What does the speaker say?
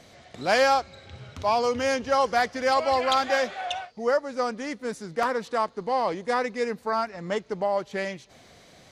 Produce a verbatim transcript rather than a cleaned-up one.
Layup. Follow him in, Joe. Back to the elbow, Ronde. Whoever's on defense has got to stop the ball. You got to get in front and make the ball change.